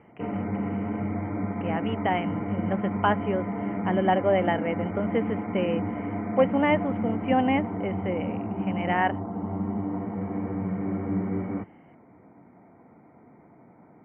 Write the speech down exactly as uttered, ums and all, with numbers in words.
que, que habita en, en los espacios a lo largo de la red. Entonces, este, pues una de sus funciones es eh, generar